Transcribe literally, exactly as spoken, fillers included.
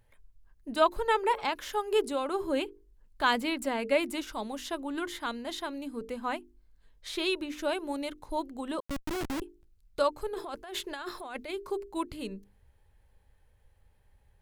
যখন আমরা একসঙ্গে জড়ো হয়ে কাজের জায়গায় যে সমস্যাগুলোর সামনাসামনি হতে হয় সেই বিষয়ে মনের ক্ষোভগুলো উগরে দিই, তখন হতাশ না হওয়াটাই খুব কঠিন।